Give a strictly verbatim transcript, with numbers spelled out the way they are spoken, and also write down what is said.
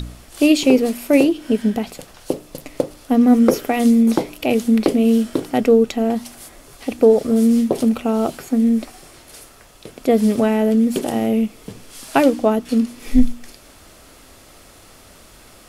These shoes were free, even better. My mum's friend gave them to me. Her daughter had bought them from Clarks and doesn't wear them, so I required them.